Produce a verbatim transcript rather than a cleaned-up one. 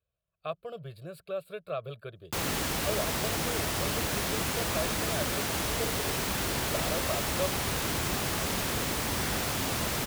ଆପଣ ବିଜନେସ୍ କ୍ଲାସ୍‌ରେ ଟ୍ରାଭେଲ୍ କରିବେ, ଆଉ ଆପଣଙ୍କ ତା'ର ବାଥ୍‌ଟବ୍